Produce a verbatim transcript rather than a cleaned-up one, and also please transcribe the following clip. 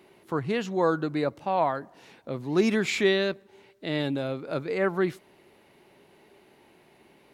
for His Word to be a part of leadership and of, of every